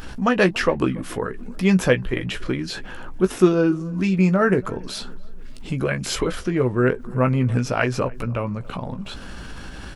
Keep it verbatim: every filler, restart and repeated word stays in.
Might I trouble you for it? The inside page, please, with the leading articles." He glanced swiftly over it, running his eyes up and down the columns.